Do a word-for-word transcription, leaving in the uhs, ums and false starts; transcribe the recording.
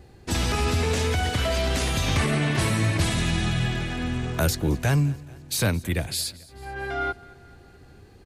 Escoltant, sentiràs.